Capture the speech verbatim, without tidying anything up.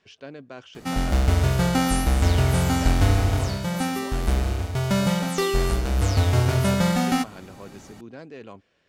داشتن بخش محل حادثه بودند اعلام